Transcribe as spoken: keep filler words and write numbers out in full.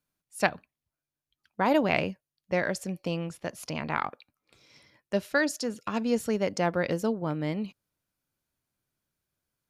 So, right away, there are some things that stand out. The first is obviously that Deborah is a woman